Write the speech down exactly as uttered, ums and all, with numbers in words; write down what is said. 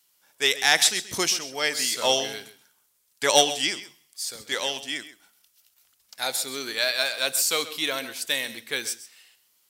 They actually push away the so old, good. the old you, so the good. old you. Absolutely, I, I, that's so key to understand, because